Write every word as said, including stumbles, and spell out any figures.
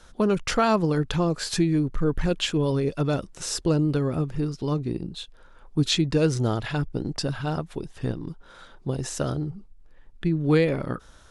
When a traveler talks to you perpetually about the splendor of his luggage, which he does not happen to have with him, my son, beware.